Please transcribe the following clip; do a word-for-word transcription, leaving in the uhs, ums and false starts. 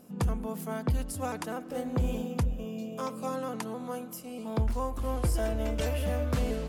Jumbo fracket swat up penny. I call on no mighty. On go cross and in the